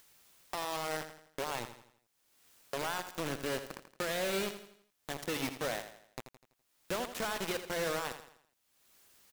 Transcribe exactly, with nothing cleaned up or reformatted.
our life. The last one is this: pray until you pray. Don't try to get prayer right.